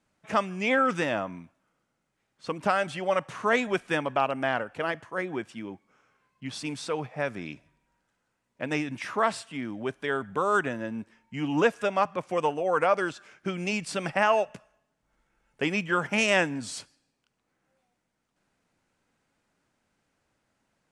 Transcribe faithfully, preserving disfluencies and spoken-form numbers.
come near them. Sometimes you want to pray with them about a matter. Can I pray with you? You seem so heavy. And they entrust you with their burden, and you lift them up before the Lord. Others who need some help, they need your hands.